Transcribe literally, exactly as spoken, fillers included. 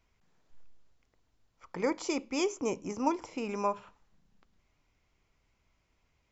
включи песни из мультфильмов